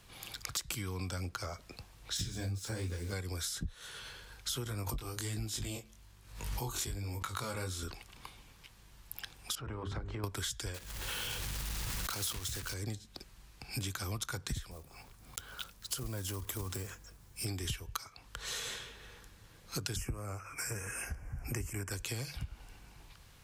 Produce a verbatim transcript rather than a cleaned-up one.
地球温暖化、自然災害があります。それらのことは現実に起きているにもかかわらず、それを避けようとして仮想世界に時間を使ってしまう、そんな状況でいいんでしょうか。私は、えー、できるだけ